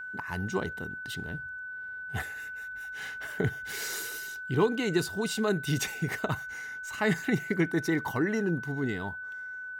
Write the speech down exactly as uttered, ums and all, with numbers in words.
안 좋아했다는 뜻인가요? 이런 게 이제 소심한 디제이가 사연을 읽을 때 제일 걸리는 부분이에요.